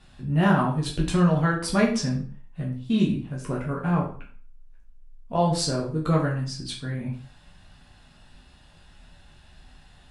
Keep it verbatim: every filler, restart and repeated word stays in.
But now his paternal heart smites him, and he has let her out. Also, the governess is free.